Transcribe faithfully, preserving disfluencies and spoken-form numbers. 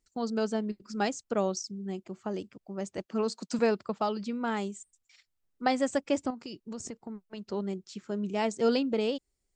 com os meus amigos mais próximos, né? Que eu falei que eu converso até pelos cotovelos, porque eu falo demais. Mas essa questão que você comentou, né, de familiares, eu lembrei.